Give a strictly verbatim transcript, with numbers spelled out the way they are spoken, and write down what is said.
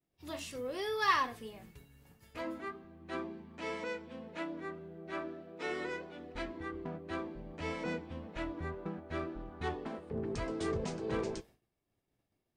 the shrew out of here.